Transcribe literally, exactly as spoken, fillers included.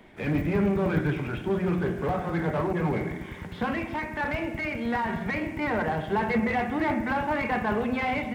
Emitiendo desde sus estudios de Plaza de Cataluña nueve. Son exactamente las veinte horas. La temperatura en Plaza de Cataluña es